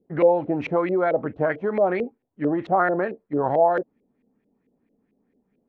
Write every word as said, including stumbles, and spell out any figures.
Gold can show you how to protect your money, your retirement, your heart,